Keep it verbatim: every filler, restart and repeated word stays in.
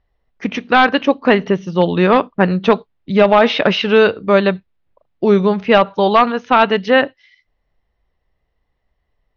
Küçüklerde çok kalitesiz oluyor. Hani çok yavaş, aşırı böyle uygun fiyatlı olan ve sadece